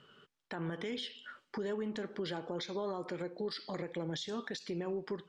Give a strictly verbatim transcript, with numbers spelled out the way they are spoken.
Tanmateix, podeu interposar qualsevol altre recurs o reclamació que estimeu oportú.